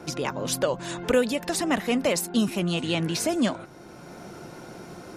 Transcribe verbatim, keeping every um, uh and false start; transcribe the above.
de agosto. Proyectos emergentes, ingeniería en diseño.